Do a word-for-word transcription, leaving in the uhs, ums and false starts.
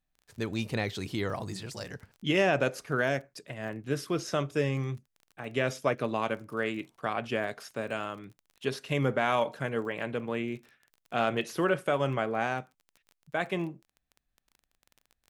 that we can actually hear all these years later. Yeah, that's correct. And this was something, I guess, like a lot of great projects that um, just came about kind of randomly. Um, it sort of fell in my lap. Back in